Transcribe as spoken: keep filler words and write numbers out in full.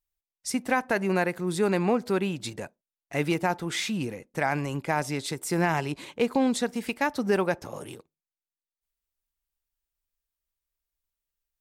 Si tratta di una reclusione molto rigida. È vietato uscire, tranne in casi eccezionali e con un certificato derogatorio.